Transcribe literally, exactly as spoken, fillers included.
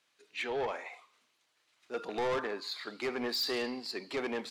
joy that the Lord has forgiven his sins and given him